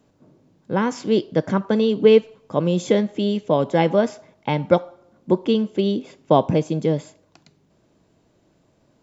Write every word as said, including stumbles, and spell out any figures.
last week the company waived commission fee for drivers and block booking fees for passengers